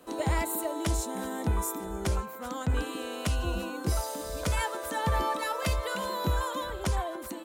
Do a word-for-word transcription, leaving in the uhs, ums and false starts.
Best solution is to run from him.